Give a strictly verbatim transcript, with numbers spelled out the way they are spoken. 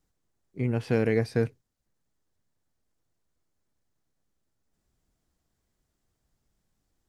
y no sé qué hacer.